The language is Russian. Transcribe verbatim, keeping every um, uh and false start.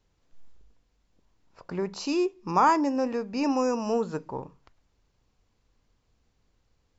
включи мамину любимую музыку